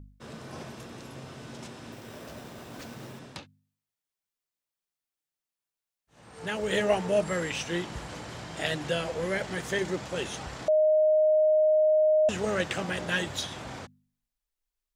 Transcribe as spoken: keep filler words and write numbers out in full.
Now we're here on Mulberry Street, and uh, we're at my favorite place. This is where I come at nights.